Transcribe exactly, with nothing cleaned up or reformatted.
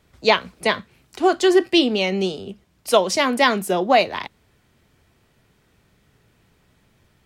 样，这样或就是避免你走向这样子的未来。